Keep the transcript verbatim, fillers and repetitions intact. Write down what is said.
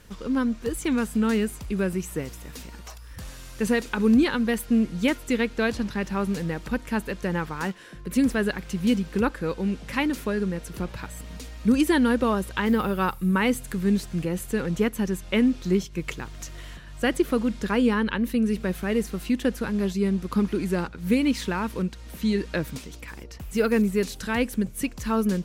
auch immer ein bisschen was Neues über sich selbst erfährt. Deshalb abonniere am besten jetzt direkt Deutschland dreitausend in der Podcast-App deiner Wahl bzw. aktiviere die Glocke, um keine Folge mehr zu verpassen. Luisa Neubauer ist eine eurer meistgewünschten Gäste und jetzt hat es endlich geklappt. Seit sie vor gut drei Jahren anfing, sich bei Fridays for Future zu engagieren, bekommt Luisa wenig Schlaf und viel Öffentlichkeit. Sie organisiert Streiks mit zigtausenden